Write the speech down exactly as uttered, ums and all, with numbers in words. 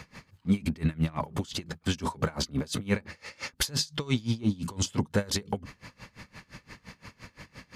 nikdy neměla opustit vzduchoprázdný vesmír, přesto ji její konstruktéři ob...